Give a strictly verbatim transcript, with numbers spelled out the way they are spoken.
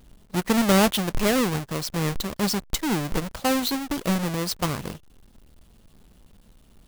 You can imagine the periwinkle's mantle as a tube enclosing the animal's body.